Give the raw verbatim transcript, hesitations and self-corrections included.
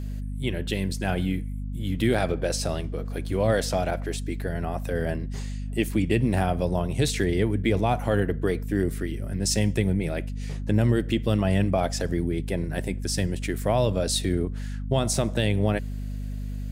you know, James, now you you do have a best-selling book. Like, you are a sought-after speaker and author, and if we didn't have a long history, it would be a lot harder to break through for you. And the same thing with me, like the number of people in my inbox every week, and I think the same is true for all of us, who want something, want to